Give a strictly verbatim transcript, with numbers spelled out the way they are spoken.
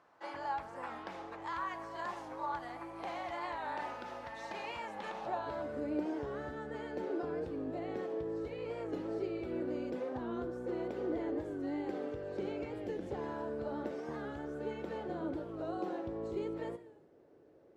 He loves her, but I just wanna hit her. She's the prom queen, I'm in the marching band. She's a cheerleader, I'm sitting in the stand. She gets the top on, I'm sleeping on the floor. She's been